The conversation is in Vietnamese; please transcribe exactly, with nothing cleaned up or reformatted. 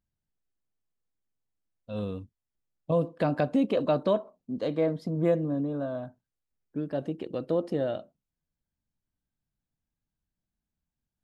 Ừ. Thôi, càng càng tiết kiệm càng tốt, anh em sinh viên mà nên là cứ càng tiết kiệm càng tốt thì là